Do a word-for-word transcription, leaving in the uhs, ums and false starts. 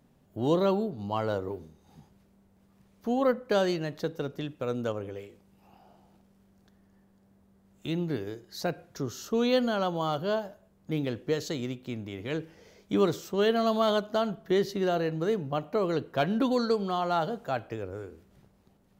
உறவு மலரும். பூரட்டாதி நட்சத்திரத்தில் பிறந்தவர்களே, இன்று சற்று சுயநலமாக நீங்கள் பேச இருக்கின்றீர்கள். இவர் சுயநலமாகத்தான் பேசுகிறார் என்பதை மற்றவர்கள் கண்டுகொள்ளும் நாளாக காட்டுகிறது.